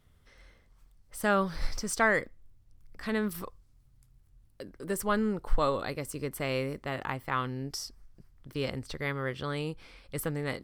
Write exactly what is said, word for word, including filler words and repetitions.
So to start, kind of this one quote, I guess you could say, that I found via Instagram originally is something that